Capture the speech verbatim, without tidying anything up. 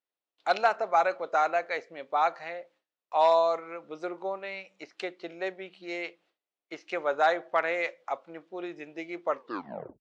अल्लाह तबारक व तआला का इसमें पाक है और बुज़ुर्गों ने इसके चिल्ले भी किए, इसके वज़ाइफ पढ़े, अपनी पूरी ज़िंदगी पढ़ते